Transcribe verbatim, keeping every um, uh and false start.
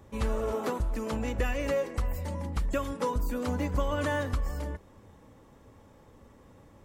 Talk to me direct, don't go through the corners.